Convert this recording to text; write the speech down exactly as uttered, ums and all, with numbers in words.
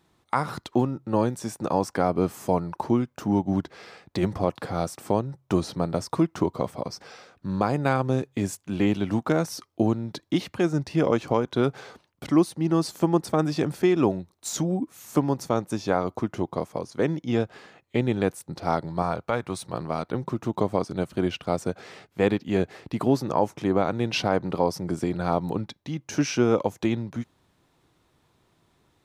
achtundneunzigsten Ausgabe von Kulturgut, dem Podcast von Dussmann, das Kulturkaufhaus. Mein Name ist Lele Lukas und ich präsentiere euch heute plus minus fünfundzwanzig Empfehlungen zu fünfundzwanzig Jahre Kulturkaufhaus. Wenn ihr in den letzten Tagen mal bei Dussmann wart, im Kulturkaufhaus in der Friedrichstraße, werdet ihr die großen Aufkleber an den Scheiben draußen gesehen haben und die Tische, auf denen Bücher